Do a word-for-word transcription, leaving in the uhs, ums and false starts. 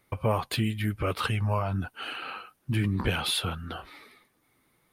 partie du patrimoine d'une personne.